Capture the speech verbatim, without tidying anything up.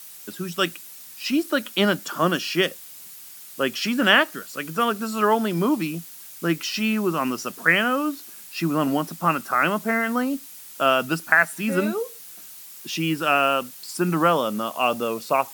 who's like, she's like in a ton of shit. Like, she's an actress. Like, it's not like this is her only movie. Like, she was on The Sopranos. She was on Once Upon a Time, apparently. Uh, this past season. Who? She's uh, Cinderella in the, uh, the soft